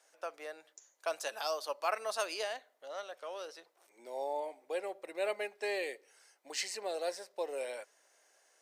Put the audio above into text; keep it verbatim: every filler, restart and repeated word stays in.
también cancelados. Opar no sabía, ¿eh? ¿Verdad? Le acabo de decir. No, bueno, primeramente, muchísimas gracias por... Eh,